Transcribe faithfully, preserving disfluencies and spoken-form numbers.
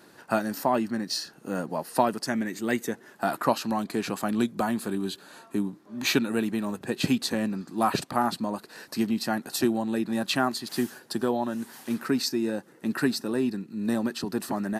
Uh, and then five minutes, uh, well, five or ten minutes later, uh, across from Ryan Kershaw, I find Luke Bangford, who was who shouldn't have really been on the pitch. He turned and lashed past Mullock to give Newtown a two one lead, and they had chances to to go on and increase the uh, increase the lead. And Neil Mitchell did find the net.